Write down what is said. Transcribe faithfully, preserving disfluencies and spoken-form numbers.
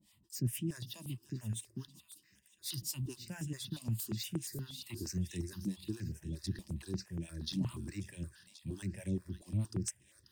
să fie așa de cunoscut și să găsează așa în sfârșit. Știi că sunt niște exemple celebre, la ce că întrezi că la Gin Fabrică, oameni care au bucurat toți